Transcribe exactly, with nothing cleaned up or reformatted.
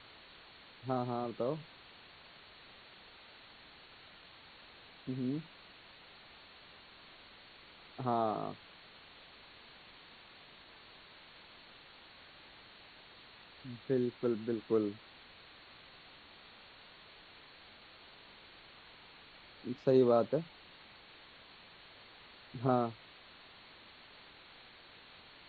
हाँ हाँ बताओ। हम्म। हाँ। बिल्कुल बिल्कुल। सही बात है। हाँ